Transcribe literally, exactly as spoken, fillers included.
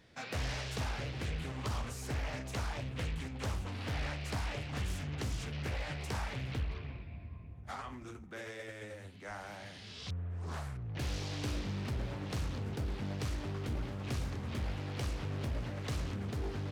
I'm the bad guy.